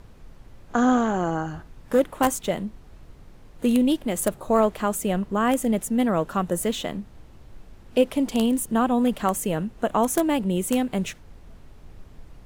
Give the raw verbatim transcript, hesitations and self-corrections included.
Ah, good question. The uniqueness of coral calcium lies in its mineral composition. It contains not only calcium but also magnesium and